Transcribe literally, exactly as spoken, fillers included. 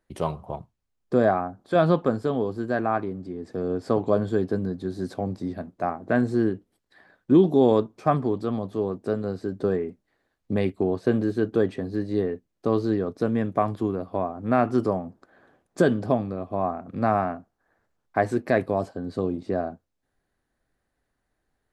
状况。对啊，虽然说本身我是在拉连接车，受关税真的就是冲击很大，但是如果川普这么做，真的是对美国甚至是对全世界都是有正面帮助的话，那这种阵痛的话，那还是概括承受一下。